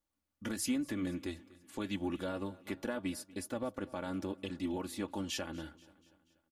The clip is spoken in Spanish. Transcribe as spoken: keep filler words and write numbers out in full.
Recientemente, fue divulgado que Travis estaba preparando el divorcio con Shanna.